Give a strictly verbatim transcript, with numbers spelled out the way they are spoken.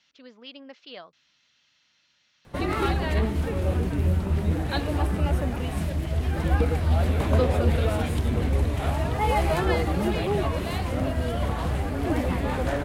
She was leading the field. Algo más que una sonrisa.